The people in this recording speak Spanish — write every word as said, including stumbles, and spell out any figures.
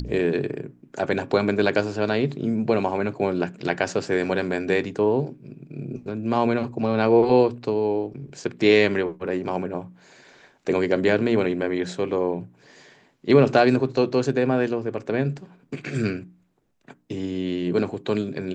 eh, apenas puedan vender la casa se van a ir. Y bueno, más o menos como la, la casa se demora en vender y todo, mm, más o menos como en agosto, septiembre, por ahí más o menos tengo que cambiarme y bueno, irme a vivir solo. Y bueno, estaba viendo justo todo, todo ese tema de los departamentos. Y bueno, justo en, en